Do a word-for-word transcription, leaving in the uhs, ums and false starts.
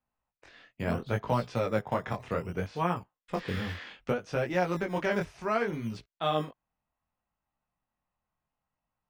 Yeah, no, they're quite uh, they're quite cutthroat with this. Wow, fucking hell. But uh, yeah, a little bit more Game of Thrones. Um,